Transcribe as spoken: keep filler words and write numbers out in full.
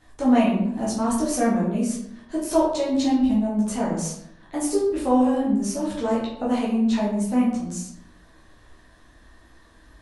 Domain, as master of ceremonies, had sought Jane Champion on the terrace, and stood before her in the soft light of the hanging Chinese lanterns.